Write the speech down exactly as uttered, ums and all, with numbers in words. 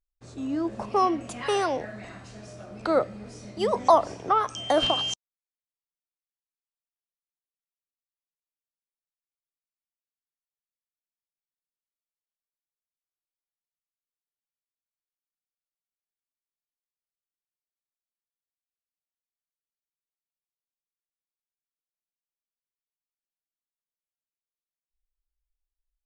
You calm down. Girl, you are not a hostage.